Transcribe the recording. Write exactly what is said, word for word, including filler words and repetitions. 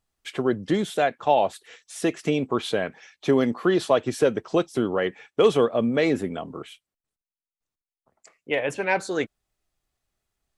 to reduce that cost sixteen percent, to increase, like you said, the click-through rate. Those are amazing numbers. Yeah, it's been absolutely